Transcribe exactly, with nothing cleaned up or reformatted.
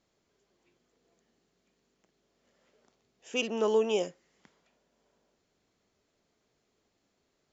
фильм на луне